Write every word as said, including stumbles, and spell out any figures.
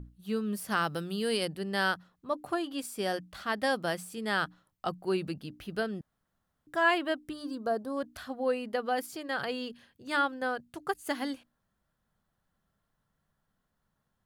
ꯌꯨꯝꯁꯥꯕ ꯃꯤꯑꯣꯏ ꯑꯗꯨꯅ ꯃꯈꯣꯏꯒꯤ ꯁꯦꯜ ꯊꯥꯗꯕ ꯑꯁꯤꯅ ꯑꯀꯣꯏꯕꯒꯤ ꯐꯤꯚꯝꯗ ꯑꯀꯥꯏꯕ ꯄꯤꯔꯤꯕ ꯑꯗꯨ ꯊꯧꯑꯣꯏꯗꯕ ꯑꯁꯤꯅ ꯑꯩ ꯌꯥꯝꯅ ꯇꯨꯀꯠꯆꯍꯜꯂꯤ꯫